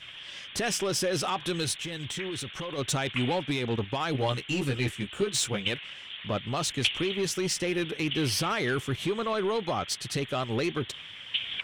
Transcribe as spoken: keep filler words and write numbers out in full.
Tesla says Optimus Gen two is a prototype. You won't be able to buy one even if you could swing it. But Musk has previously stated a desire for humanoid robots to take on labor.